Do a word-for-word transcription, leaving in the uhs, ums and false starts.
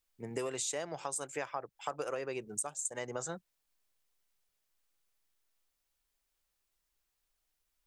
من دول الشام وحصل فيها حرب حرب قريبه جدا، صح؟ السنه دي مثلا.